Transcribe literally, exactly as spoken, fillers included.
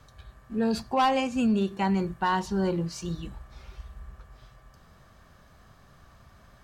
los cuales indican el paso de Lucillo.